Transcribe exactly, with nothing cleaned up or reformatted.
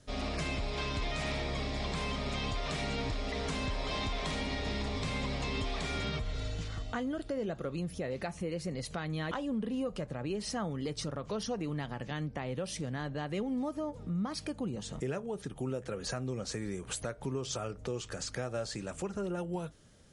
Al norte de la provincia de Cáceres, en España, hay un río que atraviesa un lecho rocoso de una garganta erosionada de un modo más que curioso. El agua circula atravesando una serie de obstáculos, saltos, cascadas, y la fuerza del agua